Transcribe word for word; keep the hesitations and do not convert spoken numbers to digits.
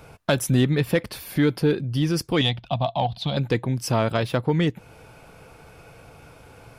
Als Nebeneffekt führte dieses Projekt aber auch zur Entdeckung zahlreicher Kometen.